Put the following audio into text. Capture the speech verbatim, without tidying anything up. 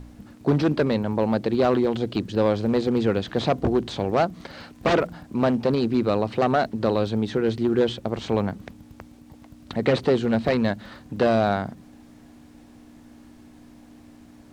conjuntament amb el material i els equips de les demés emissores que s'ha pogut salvar, per mantenir viva la flama de les emissores lliures a Barcelona. Aquesta és una feina de